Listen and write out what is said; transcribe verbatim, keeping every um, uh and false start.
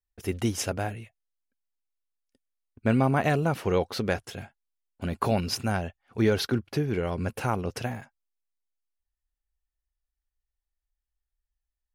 till Disaberg. Men mamma Ella får det också bättre. Hon är konstnär och gör skulpturer av metall och trä.